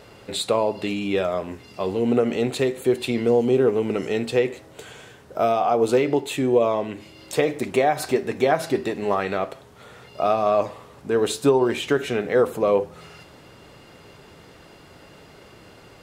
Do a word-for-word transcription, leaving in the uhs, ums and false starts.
Installed the um, aluminum intake, fifteen millimeter aluminum intake. Uh, I was able to um, take the gasket. The gasket didn't line up. Uh, there was still restriction in airflow.